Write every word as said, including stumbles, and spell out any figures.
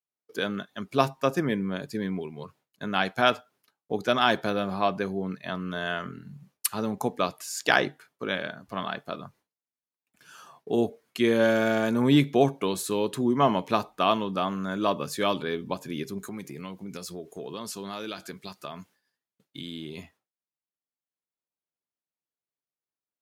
en, en platta till min, till min mormor. En iPad. Och den iPaden hade hon en hade hon kopplat Skype på, det, på den iPaden. Och eh, när hon gick bort då så tog ju mamma plattan och den laddades ju aldrig batteriet. Hon kom inte in och hon kom inte ens ihåg koden. Så hon hade lagt den plattan i